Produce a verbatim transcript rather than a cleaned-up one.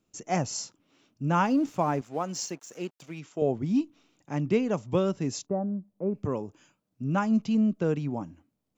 S nine five one six eight three four V, and date of birth is ten April nineteen thirty-one.